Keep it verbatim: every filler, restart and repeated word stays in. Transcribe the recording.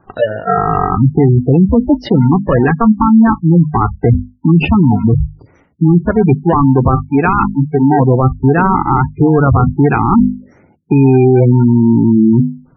eh, le impostazioni, ma poi la campagna non parte, non c'è modo, non sapete quando partirà, in che modo partirà, a che ora partirà, e,